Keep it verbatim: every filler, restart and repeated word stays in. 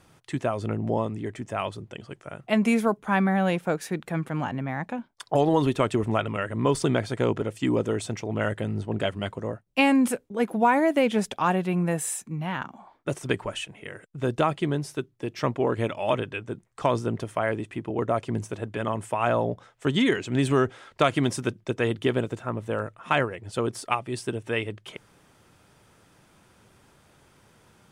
two thousand one, the year two thousand, things like that. And these were primarily folks who'd come from Latin America? All the ones we talked to were from Latin America, mostly Mexico, but a few other Central Americans, one guy from Ecuador. And, like, why are they just auditing this now? That's the big question here. The documents that the Trump org had audited that caused them to fire these people were documents that had been on file for years. I mean, these were documents that, that they had given at the time of their hiring. So it's obvious that if they had